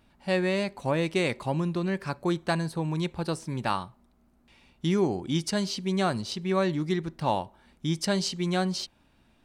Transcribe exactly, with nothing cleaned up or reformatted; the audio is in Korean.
해외에 거액의 검은 돈을 갖고 있다는 소문이 퍼졌습니다. 이후 이천십이 년 십이월 육 일부터 이천십이 년